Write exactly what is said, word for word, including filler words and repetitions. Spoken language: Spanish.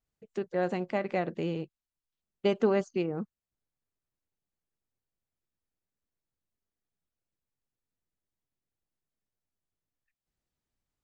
Tú te vas a encargar de, de tu vestido.